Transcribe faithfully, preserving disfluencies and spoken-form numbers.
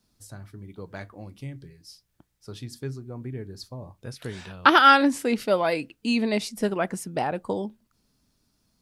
It's time for me to go back on campus. So she's physically going to be there this fall. That's pretty dope. I honestly feel like even if she took like a sabbatical,